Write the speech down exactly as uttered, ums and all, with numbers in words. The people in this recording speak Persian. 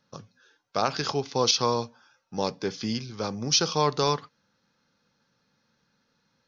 برخی خفاشها ماده فیل و موش خاردار